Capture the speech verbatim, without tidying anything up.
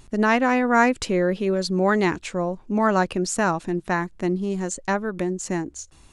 The night I arrived here, he was more natural, more like himself, in fact, than he has ever been since.